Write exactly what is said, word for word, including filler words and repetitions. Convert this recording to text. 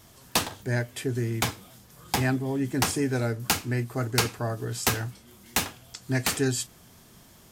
back to the anvil. You can see that I've made quite a bit of progress there. Next is